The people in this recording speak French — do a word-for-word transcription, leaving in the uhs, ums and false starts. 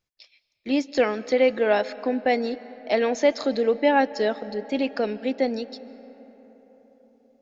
l'Eastern Telegraph Company est l'ancêtre de l'opérateur de télécoms britannique.